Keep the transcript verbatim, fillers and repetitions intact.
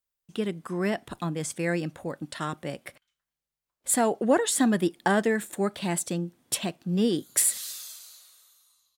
get a grip on this very important topic. So, what are some of the other forecasting techniques?